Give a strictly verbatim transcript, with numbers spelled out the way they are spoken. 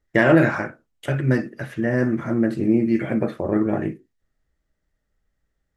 يعني أقول لك على حاجة، أجمد أفلام محمد هنيدي بحب أتفرج له عليه.